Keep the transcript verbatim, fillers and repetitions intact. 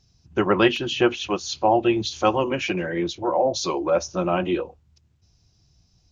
The relationships with Spalding's fellow missionaries were also less than ideal.